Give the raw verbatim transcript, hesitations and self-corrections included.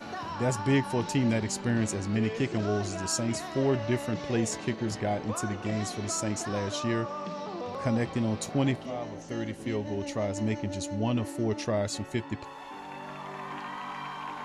That's big for a team that experienced as many kicking woes as the Saints. Four different place kickers got into the games for the Saints last year, connecting on twenty-five of thirty field goal tries, making just one of four tries from fifty.